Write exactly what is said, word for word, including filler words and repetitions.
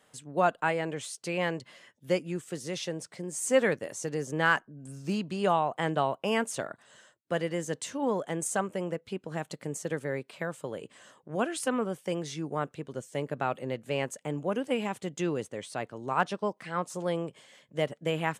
is what I understand that you physicians consider this. It is not the be-all, end-all answer, but it is a tool and something that people have to consider very carefully. What are some of the things you want people to think about in advance, and what do they have to do? Is there psychological counseling that they have